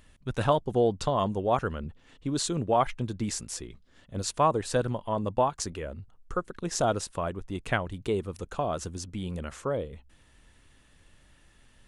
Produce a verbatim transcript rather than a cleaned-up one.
With the help of old Tom the waterman, he was soon washed into decency, and his father set him on the box again, perfectly satisfied with the account he gave of the cause of his being in a fray.